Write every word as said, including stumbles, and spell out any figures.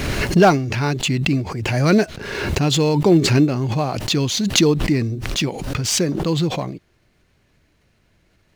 让他决定回台湾了。他说共产党话 九十九点九 percent 都是谎言。